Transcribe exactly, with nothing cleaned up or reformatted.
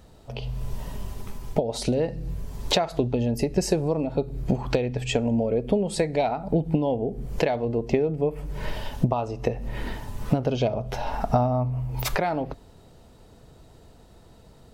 После част от бежанците се върнаха в хотелите в Черноморието, но сега отново трябва да отидат в базите на държавата. А, в края на